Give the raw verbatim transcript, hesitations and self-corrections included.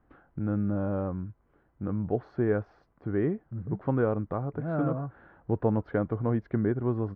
een, um, een Boss C S twee, mm-hmm. ook van de jaren tachtig. Ja, ja. Wat dan waarschijnlijk toch nog iets beter was dan